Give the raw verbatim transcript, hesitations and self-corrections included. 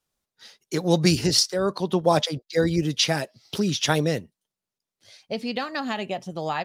It will be hysterical to watch. I dare you to chat. Please chime in. If you don't know how to get to the live